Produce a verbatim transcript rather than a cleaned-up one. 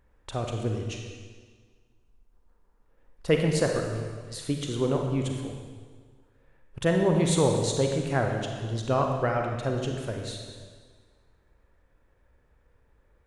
Tartar village. Taken separately, his features were not beautiful, but anyone who saw his stately carriage and his dark-browed, intelligent face